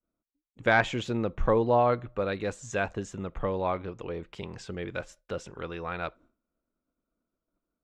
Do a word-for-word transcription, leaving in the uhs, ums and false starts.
Vasher's in the prologue, but I guess Szeth is in the prologue of the Way of Kings, so maybe that doesn't really line up.